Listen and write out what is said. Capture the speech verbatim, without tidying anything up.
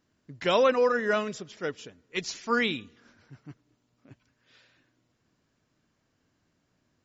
Go and order your own subscription. It's free.